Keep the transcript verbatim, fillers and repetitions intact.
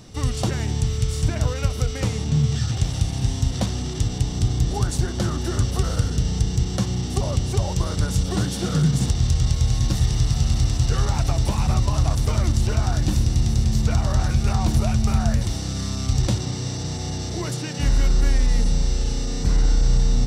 Food chain staring up at me. Wishing you could be the dominant species. You're at the bottom of the food chain, staring up at me. Wishing you could be